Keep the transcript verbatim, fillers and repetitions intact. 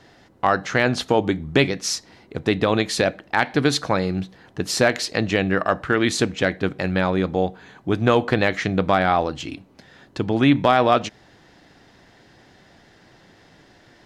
are transphobic bigots if they don't accept activist claims that sex and gender are purely subjective and malleable with no connection to biology. To believe biological